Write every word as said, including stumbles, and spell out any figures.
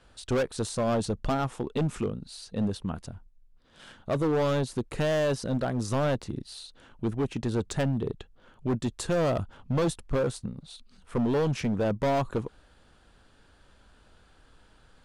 to exercise a powerful influence in this matter. Otherwise, the cares and anxieties with which it is attended would deter most persons from launching their bark of